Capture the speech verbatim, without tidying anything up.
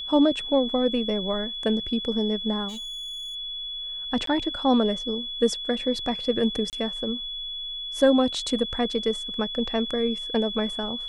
how much more worthy they were than the people who live now. I try to calm a little this retrospective enthusiasm, so much to the prejudice of my contemporaries and of myself.